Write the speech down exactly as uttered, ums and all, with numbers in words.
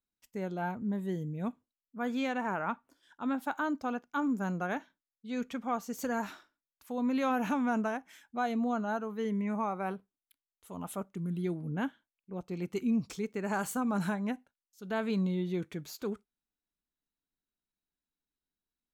nackdelar med Vimeo. Vad ger det här då? Ja, men för antalet användare. YouTube har sådär två miljarder användare varje månad och Vimeo har väl tvåhundrafyrtio miljoner. Låter ju lite ynkligt i det här sammanhanget. Så där vinner ju YouTube stort.